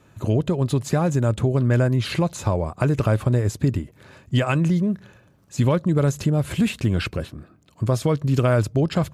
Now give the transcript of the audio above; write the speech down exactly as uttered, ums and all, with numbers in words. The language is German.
Grote und Sozialsenatorin Melanie Schlotzhauer, alle drei von der S P D. Ihr Anliegen? Sie wollten über das Thema Flüchtlinge sprechen. Und was wollten die drei als Botschaft